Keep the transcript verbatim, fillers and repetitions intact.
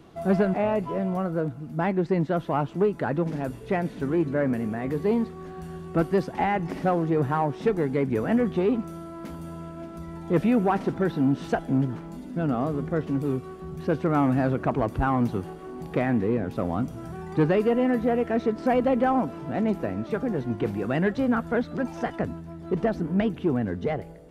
There's an ad in one of the magazines just last week. I don't have a chance to read very many magazines, but this ad tells you how sugar gave you energy. If you watch a person sitting, you know, the person who sits around and has a couple of pounds of candy or so on, do they get energetic? I should say they don't. Anything. Sugar doesn't give you energy, not for a split second. It doesn't make you energetic.